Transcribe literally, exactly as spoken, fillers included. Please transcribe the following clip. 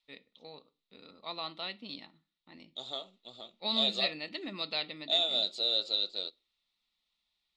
e, o e, alandaydın ya. Hani Aha, aha. onun Evet, üzerine değil mi modelleme dediğin? evet, evet, evet, evet.